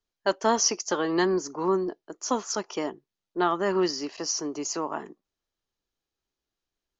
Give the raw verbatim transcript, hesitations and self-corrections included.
Aṭas i yettɣillen amezgun d taḍsa kan neɣ d ahuzz ifassen d isuɣan.